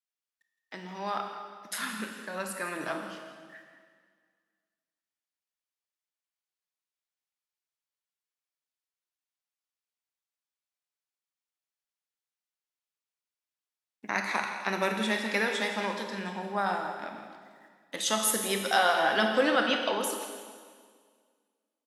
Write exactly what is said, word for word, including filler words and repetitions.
إن هو خلاص كمّل الأول. معاك حق، أنا برضه شايفة كده وشايفة نقطة إن هو آمم الشخص بيبقى لو كل ما بيبقى واثق